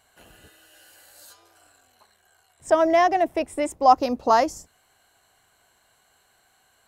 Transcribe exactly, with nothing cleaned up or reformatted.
So I'm now going to fix this block in place.